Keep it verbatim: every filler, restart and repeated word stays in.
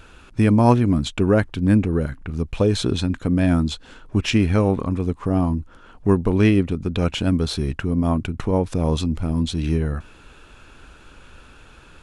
the emoluments, direct and indirect, of the places and commands which he held under the crown were believed at the Dutch embassy to amount to twelve thousand pounds a year.